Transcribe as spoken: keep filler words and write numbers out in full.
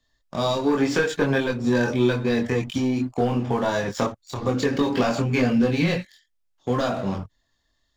अ, वो रिसर्च करने लग जा लग गए थे कि कौन फोड़ा है, सब सब बच्चे तो क्लासरूम के अंदर ही है, फोड़ा कौन?